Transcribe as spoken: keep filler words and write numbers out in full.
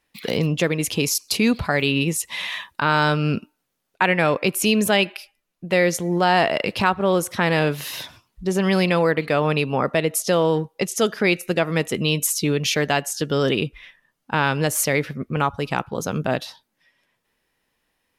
in Germany's case, two parties. Um, I don't know. It seems like there's le- capital is kind of doesn't really know where to go anymore, but it still it still creates the governments it needs to ensure that stability um, necessary for monopoly capitalism. But